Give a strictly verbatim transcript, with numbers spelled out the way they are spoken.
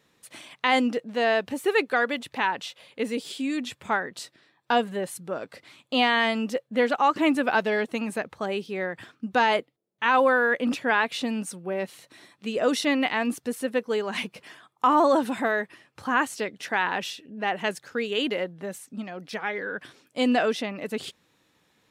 And the Pacific Garbage Patch is a huge part of this book. And there's all kinds of other things at play here, but our interactions with the ocean and specifically like all of our plastic trash that has created this, you know, gyre in the ocean is a